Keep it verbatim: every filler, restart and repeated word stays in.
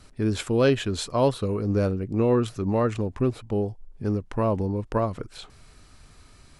It is fallacious also in that it ignores the marginal principle in the problem of profits.